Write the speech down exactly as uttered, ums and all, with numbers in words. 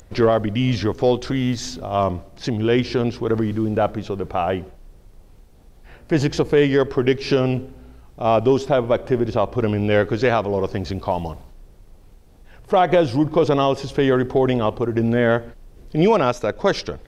your R B Ds, your fault trees, um, simulations, whatever you do in that piece of the pie. Physics of failure, prediction, uh, those type of activities, I'll put them in there because they have a lot of things in common. FRACAS, root cause analysis, failure reporting, I'll put it in there. And you want to ask that question.